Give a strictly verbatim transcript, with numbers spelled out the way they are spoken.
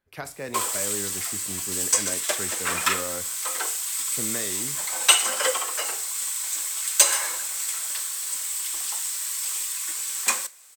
Cascading failure of the systems within M H three seventy, to me,